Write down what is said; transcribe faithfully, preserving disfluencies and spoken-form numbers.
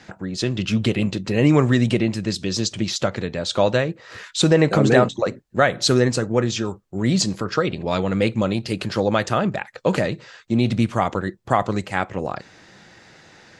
reason? Did you get into, did anyone really get into this business to be stuck at a desk all day? So then it comes down to like, right. So then it's like, what is your reason for trading? Well, I want to make money, take control of my time back. Okay. You need to be properly, properly capitalized.